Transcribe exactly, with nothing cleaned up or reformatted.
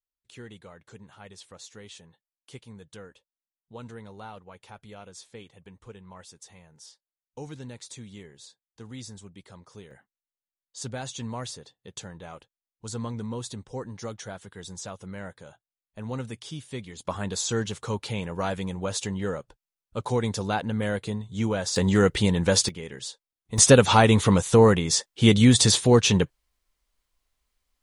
Security guard couldn't hide his frustration, kicking the dirt, wondering aloud why Capiata's fate had been put in Marcet's hands. Over the next two years, the reasons would become clear. Sebastian Marcet, it turned out, was among the most important drug traffickers in South America, and one of the key figures behind a surge of cocaine arriving in Western Europe, according to Latin American, U S, and European investigators. Instead of hiding from authorities, he had used his fortune to